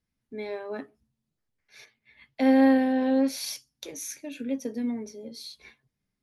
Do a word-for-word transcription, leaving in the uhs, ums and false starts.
Mais heu, ouais. Heu, qu'est-ce que je voulais te demander?